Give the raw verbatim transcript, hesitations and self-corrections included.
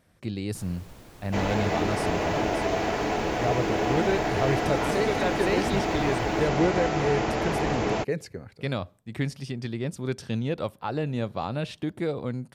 gelesen. Ein neuer Nirvana-Song. Ja, aber der wurde, habe ich tatsächlich, tatsächlich gelesen, der wurde mit künstlicher Intelligenz gemacht. Genau, die künstliche Intelligenz wurde trainiert auf alle Nirvana-Stücke und